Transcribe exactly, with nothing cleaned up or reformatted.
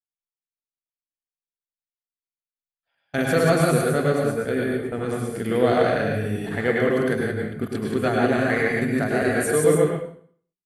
انا فاهم قصدك فاهم قصدك ايوه فاهم قصدك اللي هو يعني حاجات برضه كانت كنت المفروض اعملها، حاجات ندمت عليها، بس هو برضه